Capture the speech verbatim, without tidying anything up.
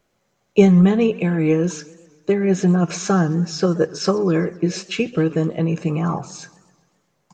In many areas there is enough sun so that solar is cheaper than anything else.